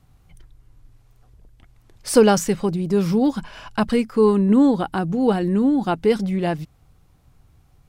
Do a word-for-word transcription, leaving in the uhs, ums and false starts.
Cela s'est produit deux jours après que Nour Abu al-Nour a perdu la vie.